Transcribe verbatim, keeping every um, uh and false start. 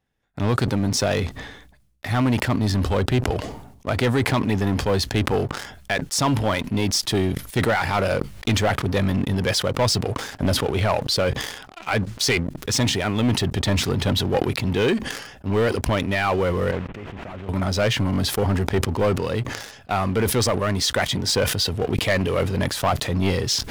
And I look at them and say, how many companies employ people? Like every company that employs people at some point needs to figure out how to interact with them in, in the best way possible. And that's what we help. So I see essentially unlimited potential in terms of what we can do. And we're at the point now where we're a decent sized organisation, we're almost four hundred people globally. Um, but it feels like we're only scratching the surface of what we can do over the next five, ten years.